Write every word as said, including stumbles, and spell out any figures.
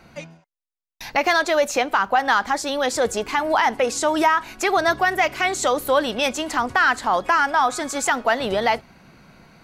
来看到这位前法官呢，他是因为涉及贪污案被收押，结果呢关在看守所里面，经常大吵大闹，甚至向管理员来。